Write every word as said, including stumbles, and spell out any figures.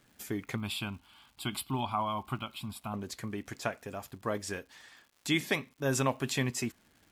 Food Commission to explore how our production standards can be protected after Brexit. Do you think there's an opportunity